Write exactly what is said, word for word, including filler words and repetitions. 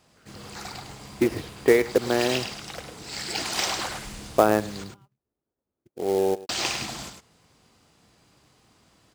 इस स्टेट में पेन वो